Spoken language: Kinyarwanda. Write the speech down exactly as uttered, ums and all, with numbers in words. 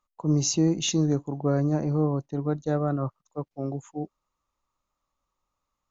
Komisiyo ishinzwe kurwanya ihohoterwa ry'abana bafatwa ku ngufu